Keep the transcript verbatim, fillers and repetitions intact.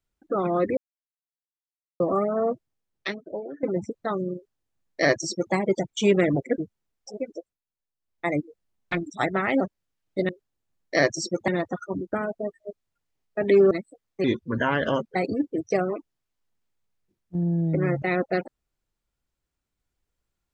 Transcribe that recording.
Rồi biết bữa ăn uống thì mình chỉ cần ờ, người ta đi tập gym này một cái chỉ cái ta để ăn thoải mái thôi, cho nên ờ, người ta là ta không có có, có, có điều này thì việc mà đai ở ta yếu chịu chơi, cho nên là Ừm. ta ta